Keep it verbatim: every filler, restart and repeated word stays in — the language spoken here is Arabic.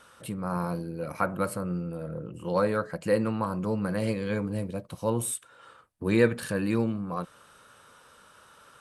مع حد مثلا صغير، هتلاقي ان هم عندهم مناهج غير المناهج بتاعتنا خالص، وهي بتخليهم